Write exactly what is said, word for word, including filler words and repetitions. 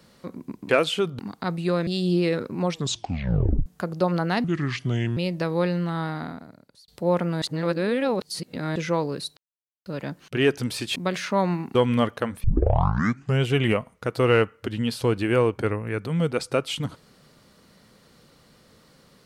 Сейчас же объем. И можно сказать, как дом на набережной имеет довольно спорную, тяжелую историю. При этом сейчас в большом дом наркомфирмное жилье, которое принесло девелоперу, я думаю, достаточно